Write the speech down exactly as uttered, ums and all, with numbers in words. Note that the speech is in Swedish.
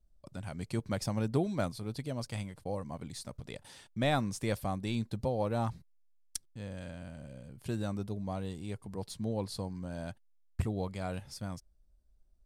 den här mycket uppmärksammade domen, så då tycker jag man ska hänga kvar om man vill lyssna på det. Men Stefan, det är inte bara eh, friande domar i ekobrottsmål som eh, plågar svensk